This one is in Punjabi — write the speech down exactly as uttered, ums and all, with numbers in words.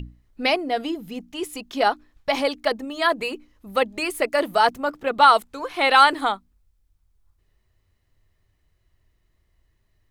ਮੈਂ ਨਵੀਂ ਵਿੱਤੀ ਸਿੱਖਿਆ ਪਹਿਲਕਦਮੀਆਂ ਦੇ ਵੱਡੇ ਸਕਰਵਾਤਮਕ ਪ੍ਰਭਾਵ ਤੋਂ ਹੈਰਾਨ ਹਾਂ।